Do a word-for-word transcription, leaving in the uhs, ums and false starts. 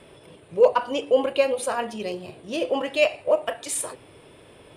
वो अपनी उम्र के अनुसार जी रही हैं। ये उम्र के और पच्चीस साल